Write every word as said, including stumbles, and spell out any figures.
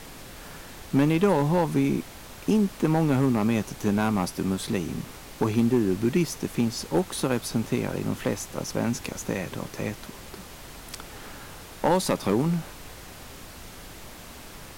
Men idag har vi inte många hundra meter till närmaste muslim, och hinduer och buddhister finns också representerade i de flesta svenska städer och tätorter. Asatron